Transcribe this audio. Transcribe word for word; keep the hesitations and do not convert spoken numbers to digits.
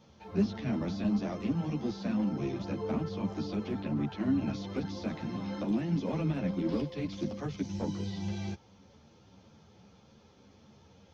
This camera sends out inaudible sound waves that bounce off the subject and return in a split second. The lens automatically rotates with perfect focus.